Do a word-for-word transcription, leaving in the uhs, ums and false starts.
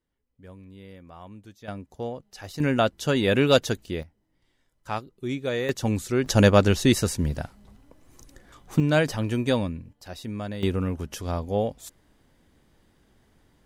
명리에 마음 두지 않고 자신을 낮춰 예를 갖췄기에 각 의가의 정수를 전해받을 수 있었습니다. 훗날 장준경은 자신만의 이론을 구축하고